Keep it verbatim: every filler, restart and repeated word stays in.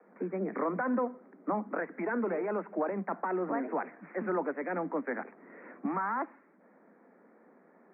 Sí, señor. Rondando, ¿no? Respirándole ahí a los cuarenta palos mensuales. Eso es lo que se gana un concejal. Más